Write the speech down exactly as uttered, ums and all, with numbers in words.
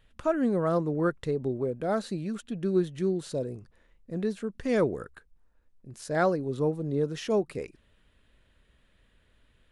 puttering around the work table where Darcy used to do his jewel setting and his repair work, and Sally was over near the showcase.